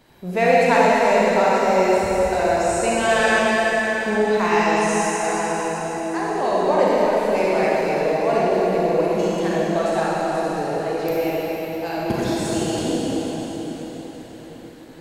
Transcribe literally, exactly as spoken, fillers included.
Very talented, but is a singer who has, um, I don't know, what a different flavor I feel, what a different flavor when he kind of burst out into the Nigerian um, music scene.